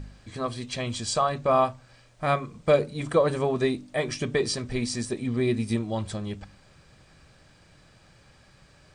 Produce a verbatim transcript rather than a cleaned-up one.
You can obviously change the sidebar, um, but you've got rid of all the extra bits and pieces that you really didn't want on your page.